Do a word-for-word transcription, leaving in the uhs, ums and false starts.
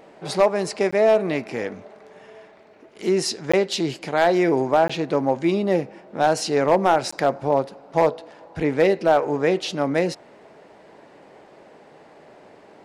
Slovenské vernike iz većih krajeva vaše domovine vas je romarska pot, pot privedla u večno mesto.